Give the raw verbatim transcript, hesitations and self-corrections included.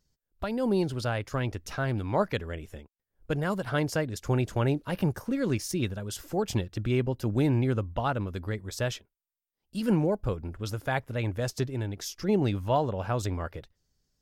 By no means was I trying to time the market or anything, but now that hindsight is twenty twenty, I can clearly see that I was fortunate to be able to win near the bottom of the Great Recession. Even more potent was the fact that I invested in an extremely volatile housing market.